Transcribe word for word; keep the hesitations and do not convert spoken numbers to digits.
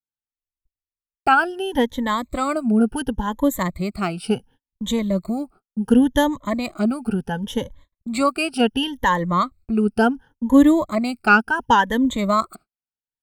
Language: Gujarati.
તાલની રચના ત્રણ મૂળભૂત ભાગો સાથે થાય છે, જે લઘુ, ધૃતમ અને અનુધૃતમ છે. જો કે જટિલ તાલમાં પ્લુતમ, ગુરુ અને કાકાપાદમ જેવા